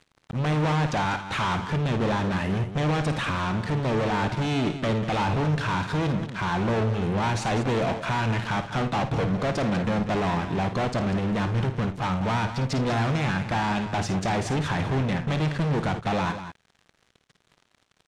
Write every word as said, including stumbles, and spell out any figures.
ไม่ว่าจะถามขึ้นในเวลาไหนไม่ว่าจะถามขึ้นในเวลาที่เป็นตลาดหุ้นขาขึ้นขาลงหรือว่าไซด์เวย์ออกข้างนะครับคำตอบผมก็จะเหมือนเดิมตลอดแล้วก็จะมาเน้นย้ำให้ทุกคนฟังว่าจริงๆแล้วเนี่ยการตัดสินใจซื้อขายหุ้นเนี่ยไม่ได้ขึ้นอยู่กับตลาด